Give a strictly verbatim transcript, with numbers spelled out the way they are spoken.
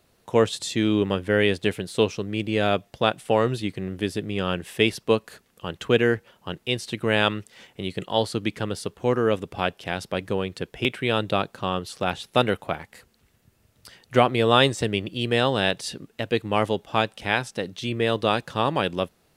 Of course, to my various different social media platforms, you can visit me on Facebook, on Twitter, on Instagram, and you can also become a supporter of the podcast by going to patreon.com slash thunderquack. Drop me a line, send me an email at epicmarvelpodcast at gmail dot com. I'd love